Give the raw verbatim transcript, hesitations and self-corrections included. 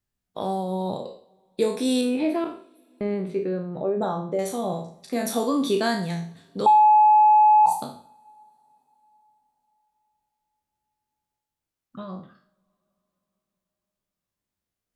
어 여기 회사는 지금 얼마 안 돼서 그냥 적응 기간이야. 너 있어? 어.